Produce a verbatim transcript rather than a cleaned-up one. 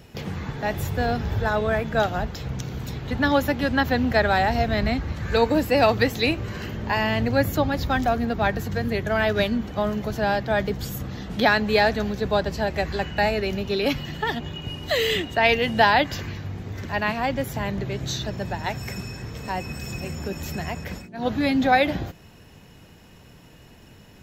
That's the flower I got. जितना हो सके उतना फिल्म करवाया है मैंने लोगों से obviously, and it was so much fun talking to the participants. Later on I went और उनको थोड़ा टिप्स ज्ञान दिया जो मुझे बहुत अच्छा लगता है देने के लिए. So I did that and I had a sandwich at the back, had a good snack. I hope you enjoyed.